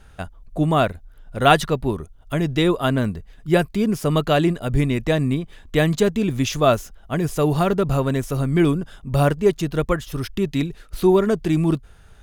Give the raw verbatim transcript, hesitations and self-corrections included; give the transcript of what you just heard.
कुमार, राज कपूर आणि देव आनंद या तीन समकालीन अभिनेत्यांनी त्यांच्यातील विश्वास आणि सौहार्दभावनेसह मिळून भारतीय चित्रपटसृष्टीतील सुवर्ण त्रिमूर्